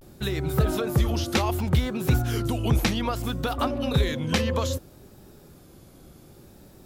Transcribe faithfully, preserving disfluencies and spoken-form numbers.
leben. Selbst wenn sie uns Strafen geben, siehst du uns niemals mit Beamten reden. Lieber